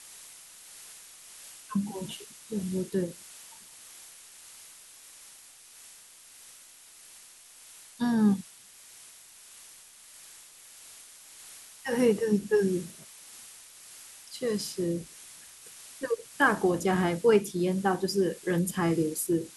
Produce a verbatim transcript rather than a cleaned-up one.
看过去，对对对。嗯。对对对。确实。就大国家还不会体验到就是人才流失。